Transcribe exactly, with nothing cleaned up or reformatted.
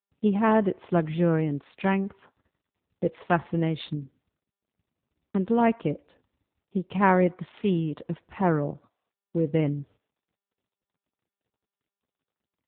He had its luxuriant strength, its fascination. And like it, he carried the seed of peril within.